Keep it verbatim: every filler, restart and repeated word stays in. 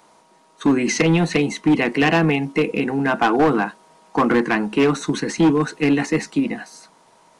Su diseño se inspira claramente en una pagoda, con retranqueos sucesivos en las esquinas.